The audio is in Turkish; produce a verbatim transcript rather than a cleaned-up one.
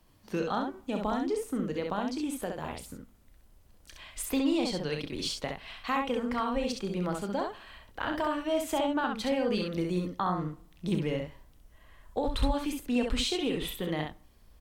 an yabancısındır, yabancı hissedersin. Senin yaşadığı gibi işte. Herkesin kahve içtiği bir masada ben kahve sevmem, çay alayım dediğin an gibi. O tuhaf his bir yapışır ya üstüne.